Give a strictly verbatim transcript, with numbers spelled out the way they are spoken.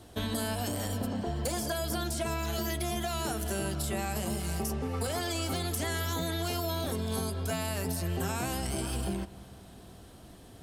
This love's uncharted off the tracks. We're leaving town, we won't look back tonight.